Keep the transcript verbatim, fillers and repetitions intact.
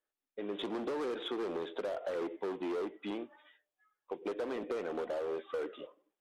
En el segundo verso demuestra a Apple D I P completamente enamorado de Fergie.